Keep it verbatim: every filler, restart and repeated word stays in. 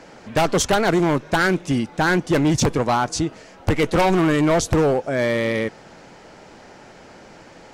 Dalla Toscana arrivano tanti, tanti amici a trovarci perché trovano nel nostro... Eh,